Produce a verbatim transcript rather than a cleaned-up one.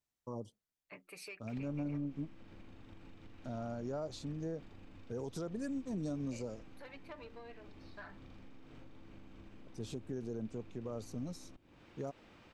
Var. E, teşekkür Benden ederim. memnunum. Ee, ya şimdi e, oturabilir miyim E, yanınıza? tabii tabii buyurun lütfen. Teşekkür ederim. Çok kibarsınız. Ya